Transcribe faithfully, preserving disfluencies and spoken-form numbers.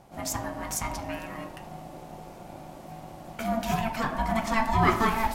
There's someone once said to me, like, I don't care your cup, but can I clear blue, I fire